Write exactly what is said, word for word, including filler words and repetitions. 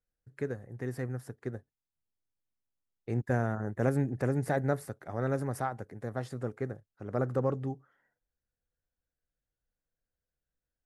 كده انت ليه سايب نفسك كده؟ انت انت لازم انت لازم تساعد نفسك، او انا لازم اساعدك. انت ما ينفعش تفضل كده، خلي بالك ده برضو.